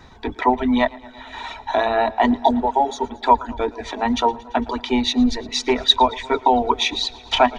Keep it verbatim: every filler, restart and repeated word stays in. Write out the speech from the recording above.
been probing yet. Uh, and, and we've also been talking about the financial implications and the state of Scottish football, which is trying to